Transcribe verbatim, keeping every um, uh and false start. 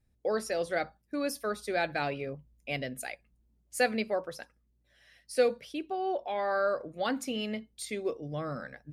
or sales rep who is first to add value and insight. seventy-four percent. So people are wanting to learn.